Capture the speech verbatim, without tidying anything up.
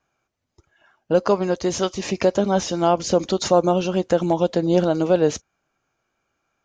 La communauté scientifique internationale semble toutefois majoritairement retenir la nouvelle espèce.